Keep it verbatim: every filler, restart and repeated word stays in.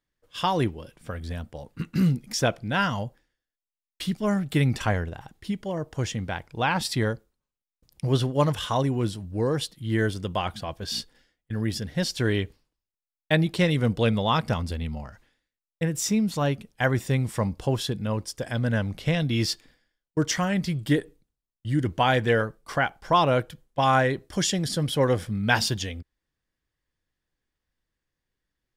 Hollywood, for example. Except now, people are getting tired of that. People are pushing back. Last year was one of Hollywood's worst years at the box office in recent history, and you can't even blame the lockdowns anymore. And it seems like everything from Post-it notes to M and M candies, we're trying to get you to buy their crap product by pushing some sort of messaging.